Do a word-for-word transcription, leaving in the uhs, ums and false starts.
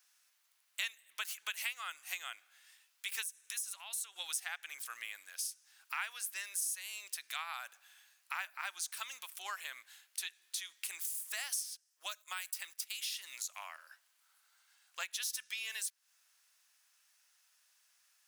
And but but hang on, hang on. Because this is also what was happening for me in this. I was then saying to God, I, I was coming before him to, to confess what my temptations are. Like just to be in his